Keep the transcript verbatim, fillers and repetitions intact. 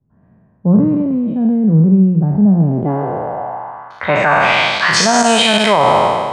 월요일 애니메이션은 오늘이 마지막 회입니다. 그래서 마지막 애니메이션으로